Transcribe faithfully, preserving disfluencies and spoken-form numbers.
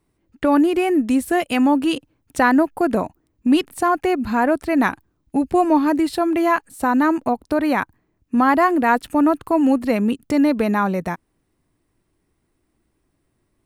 ᱴᱚᱱᱤ ᱨᱮᱱ ᱫᱤᱥᱟᱹ ᱮᱢᱚᱜᱤᱡ ᱪᱟᱱᱚᱠᱭᱚ ᱫᱚ ᱢᱤᱫ ᱥᱟᱣᱛᱮ ᱵᱷᱟᱨᱚᱛ ᱨᱮᱱᱟᱜ ᱩᱯᱚᱼᱢᱚᱦᱟᱫᱤᱥᱚᱢ ᱨᱮᱭᱟᱜ ᱥᱟᱱᱟᱢ ᱚᱠᱛᱚ ᱨᱮᱭᱟᱜ ᱢᱟᱨᱟᱝ ᱨᱟᱡᱽᱯᱚᱱᱚᱛ ᱠᱚ ᱢᱩᱫᱽᱨᱮ ᱢᱤᱫᱴᱮᱱᱮ ᱵᱮᱱᱟᱣ ᱞᱮᱫᱟ ᱾